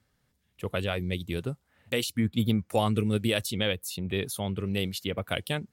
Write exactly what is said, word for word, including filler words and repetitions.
Çok acayibime gidiyordu. beş büyük ligin puan durumunu bir açayım. Evet, şimdi son durum neymiş diye bakarken